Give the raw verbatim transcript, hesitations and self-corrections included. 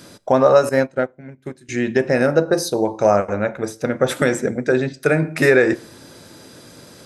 Quando elas entram com o intuito de, dependendo da pessoa, claro, né? Que você também pode conhecer muita gente tranqueira aí.